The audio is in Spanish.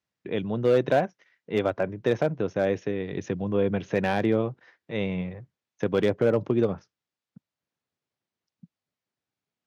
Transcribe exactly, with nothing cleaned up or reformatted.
el mundo detrás es bastante interesante, o sea, ese, ese mundo de mercenarios eh, se podría explorar un poquito más.